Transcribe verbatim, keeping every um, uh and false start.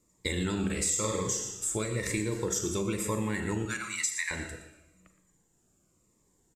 El nombre Soros fue elegido por su doble forma en húngaro y esperanto.